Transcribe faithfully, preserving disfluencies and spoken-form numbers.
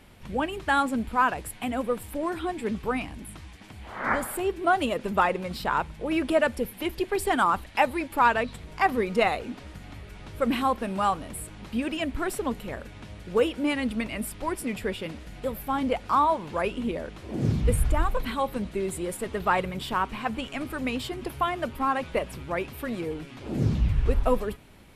twenty thousand products and over four hundred brands. You'll save money at The Vitamin Shoppe, where you get up to fifty percent off every product every day. From health and wellness, beauty and personal care, weight management and sports nutrition, you'll find it all right here. The staff of health enthusiasts at The Vitamin Shoppe have the information to find the product that's right for you. With over